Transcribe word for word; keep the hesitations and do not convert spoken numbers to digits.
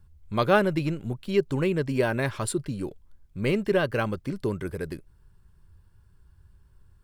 மகாநதியின் முக்கிய துணை நதியான ஹசுதியோ மேந்திரா கிராமத்தில் தோன்றுகிறது.